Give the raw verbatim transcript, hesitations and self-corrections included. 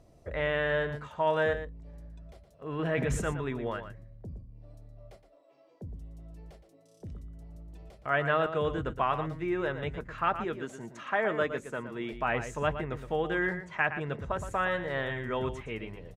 and call it leg assembly one. Alright, now let's go to the bottom view and make a copy of this entire leg assembly by selecting the folder, tapping the plus sign, and rotating it.